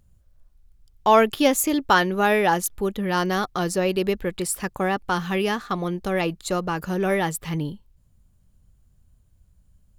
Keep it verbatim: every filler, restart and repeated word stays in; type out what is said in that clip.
অৰ্কী আছিল পানৱাৰ ৰাজপুত ৰাণা অজয়দেৱে প্ৰতিষ্ঠা কৰা পাহাৰীয়া সামন্তৰাজ্য বাঘলৰ ৰাজধানী।